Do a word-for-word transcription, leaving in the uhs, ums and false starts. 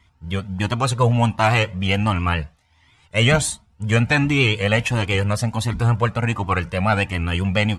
Yo, yo te puedo decir que es un montaje bien normal. Ellos, yo entendí el hecho de que ellos no hacen conciertos en Puerto Rico por el tema de que no hay un venue